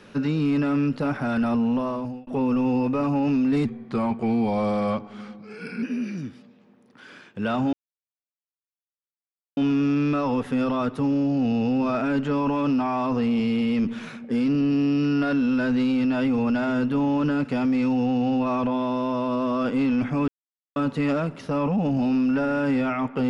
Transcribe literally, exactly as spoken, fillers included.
الذين امتحن الله قلوبهم للتقوى لهم مغفرة وأجر عظيم إن الذين ينادونك من وراء الحجرات أكثرهم لا يعقلون